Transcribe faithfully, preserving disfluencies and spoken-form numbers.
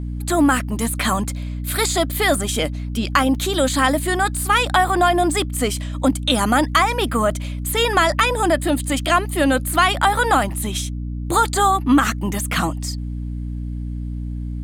Tomaten-Discount. Frische Pfirsiche, die ein Kilo Schale für nur zwei Euro neunundsiebzig und Ehrmann Almigurt, zehn mal hundertfünfzig Gramm für nur zwei Euro neunzig. Brutto Markendiscount.